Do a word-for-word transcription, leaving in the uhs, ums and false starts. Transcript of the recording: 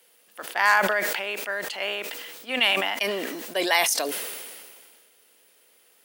for fabric, paper, tape, you name it. And they last a